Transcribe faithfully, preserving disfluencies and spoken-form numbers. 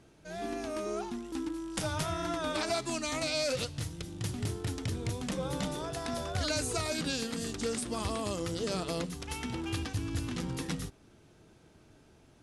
balógun náà rẹ̀ ilẹ̀ sáìdì mi jẹ́ small.